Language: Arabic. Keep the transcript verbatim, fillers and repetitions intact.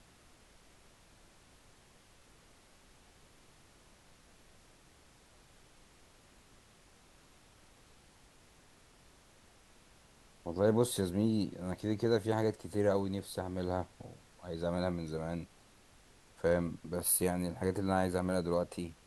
والله بص يا زميلي، انا كده كده في حاجات كتيرة قوي نفسي اعملها وعايز اعملها من زمان. فاهم؟ بس يعني الحاجات اللي انا عايز اعملها دلوقتي